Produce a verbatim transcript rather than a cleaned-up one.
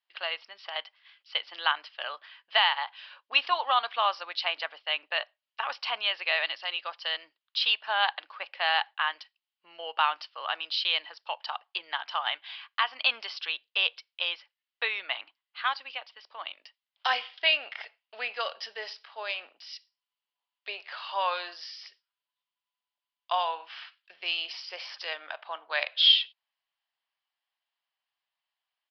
closed and instead sits in landfill there. We thought Rana Plaza would change everything, but that was ten years ago and it's only gotten cheaper and quicker and more bountiful. I mean, Shein has popped up in that time. As an industry, it is booming. How do we get to this point? I think we got to this point because of the system upon which